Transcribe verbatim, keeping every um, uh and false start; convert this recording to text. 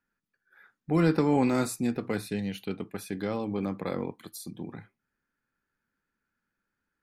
Более того, у нас нет опасений, что это посягало бы на правила процедуры.